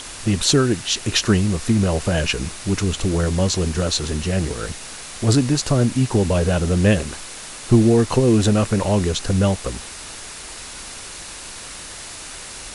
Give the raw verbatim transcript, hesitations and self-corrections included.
The absurd ex extreme of female fashion, which was to wear muslin dresses in January, was at this time equal by that of the men, who wore clothes enough in August to melt them.